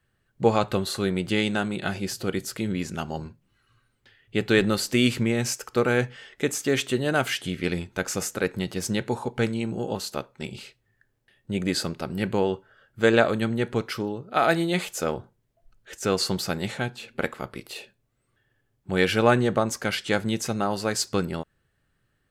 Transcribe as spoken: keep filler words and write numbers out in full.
bohatom svojimi dejinami a historickým významom. Je to jedno z tých miest, ktoré, keď ste ešte nenavštívili, tak sa stretnete s nepochopením u ostatných. Nikdy som tam nebol, veľa o ňom nepočul a ani nechcel. Chcel som sa nechať prekvapiť. Moje želanie Banská Štiavnica naozaj splnil.